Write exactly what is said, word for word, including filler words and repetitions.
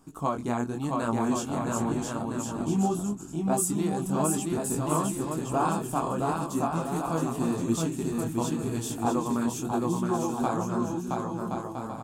کارگردانی نمایش نمایش این موضوع وسیله انتقالش به تهران و فعالیت جدی کاری که به شکل اتفاقی بهش علاقه‌مند شده رو فراهم